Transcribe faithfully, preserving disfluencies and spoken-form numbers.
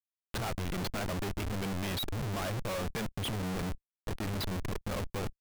klart, vi kan snakke om det, ikke nødvendigvis mig og den person, men at det ligesom åbner op for